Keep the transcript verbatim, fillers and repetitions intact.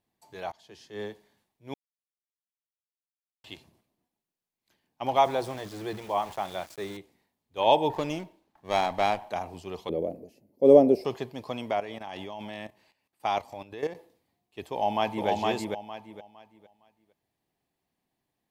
درخشش نور. اما قبل از اون اجازه بدیم با هم چند لحظه دعا بکنیم و بعد در حضور خداوند باشیم. خداوند رو شکرت میکنیم برای این ایام فرخنده که تو آمدی و آمدی و آمدی و آمدی